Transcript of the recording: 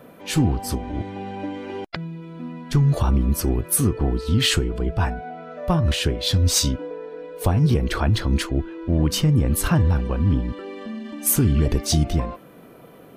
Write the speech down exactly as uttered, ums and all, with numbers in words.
驻足。中华民族自古以水为伴，傍水生息，繁衍传承出五千年灿烂文明。岁月的积淀，